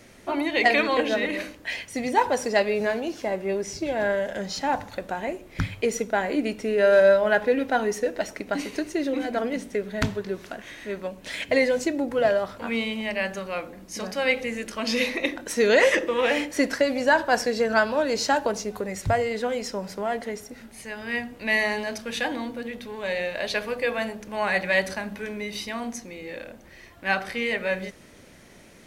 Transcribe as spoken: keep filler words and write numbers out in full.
Dormir et que manger. C'est bizarre parce que j'avais une amie qui avait aussi un, un chat à peu près pareil. Et c'est pareil, il était, euh, on l'appelait le paresseux parce qu'il passait toutes ses journées à dormir. C'était vraiment beau de le poil. Mais bon, elle est gentille, Bouboule alors. Oui, elle est adorable. Surtout ouais. avec les étrangers. C'est vrai? Ouais. C'est très bizarre parce que généralement, les chats, quand ils ne connaissent pas les gens, ils sont souvent agressifs. C'est vrai. Mais notre chat, non, pas du tout. Elle, à chaque fois qu'elle va être, bon, elle va être un peu méfiante, mais, euh, mais après, elle va vite.